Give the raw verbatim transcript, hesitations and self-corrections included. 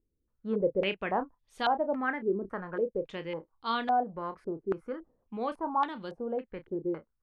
இந்த திரைப்படம் சாதகமான விமர்சனங்களை பெற்றது, ஆனால் பாக்ஸ் ஆபீஸில் மோசமான வசூலை பெற்றது.